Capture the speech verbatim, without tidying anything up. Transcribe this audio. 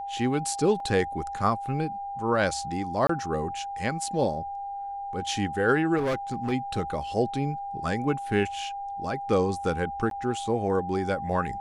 she would still take with confident veracity large roach and small, but she very reluctantly took a halting, languid fish like those that had pricked her so horribly that morning.